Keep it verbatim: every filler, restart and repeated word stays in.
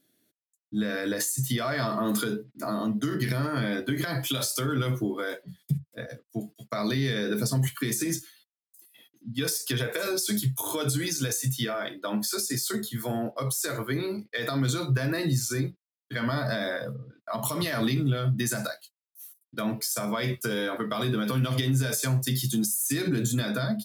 la, la C T I en, entre en deux grands, euh, deux grands clusters là, pour, euh, pour, pour parler euh, de façon plus précise. Il y a ce que j'appelle ceux qui produisent la C T I. Donc ça, c'est ceux qui vont observer, être en mesure d'analyser vraiment euh, en première ligne là, des attaques. Donc ça va être, euh, on peut parler de, mettons, une organisation qui est une cible d'une attaque.